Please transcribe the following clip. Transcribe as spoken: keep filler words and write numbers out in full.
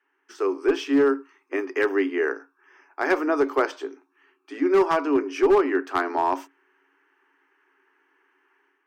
So this year and every year. I have another question. Do you know how to enjoy your time off